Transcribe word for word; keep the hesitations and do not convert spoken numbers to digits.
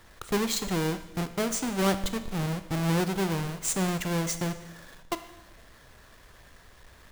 finished the door, and Elsie wiped her pillow and made it away, saying joyously,